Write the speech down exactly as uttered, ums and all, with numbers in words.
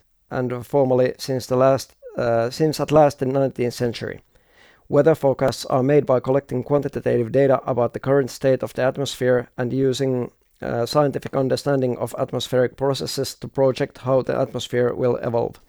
and formally since the last uh, since at last the nineteenth century. Weather forecasts are made by collecting quantitative data about the current state of the atmosphere and using uh, scientific understanding of atmospheric processes to project how the atmosphere will evolve.